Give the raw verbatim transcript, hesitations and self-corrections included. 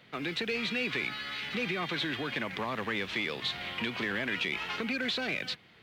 In today's Navy, Navy officers work in a broad array of fields: nuclear energy, computer science,